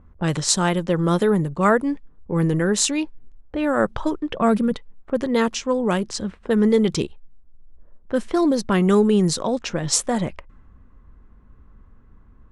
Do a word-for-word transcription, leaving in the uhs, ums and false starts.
by the side of their mother in the garden or in the nursery, they are a potent argument for the natural rights of femininity. The film is by no means ultra-aesthetic.